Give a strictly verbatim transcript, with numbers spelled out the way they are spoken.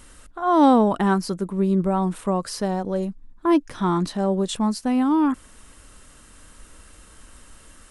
"Oh," answered the Green-Brown Frog sadly, "I can't tell which ones they are."